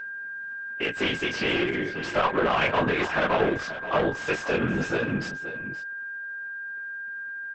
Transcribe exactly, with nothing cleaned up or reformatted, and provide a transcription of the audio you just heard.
It's easy to start relying on these kind of old, old systems and